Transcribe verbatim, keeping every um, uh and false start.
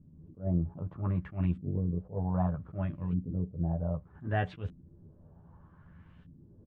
spring of twenty twenty-four before we're at a point where we can open that up. And that's with